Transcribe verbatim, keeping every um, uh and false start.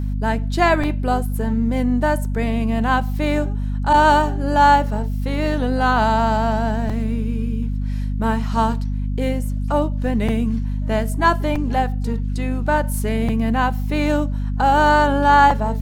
like cherry blossom in the spring, and I feel alive, I feel alive. My heart is opening, there's nothing left to do but sing, and I feel alive, I